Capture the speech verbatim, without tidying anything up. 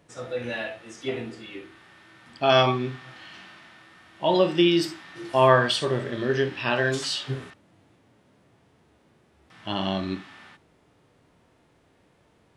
Something that is given to you? Um, all of these are sort of emergent patterns. Um,